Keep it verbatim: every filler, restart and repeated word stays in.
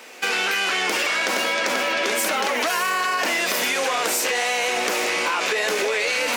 It's alright if you wanna stay. I've been waiting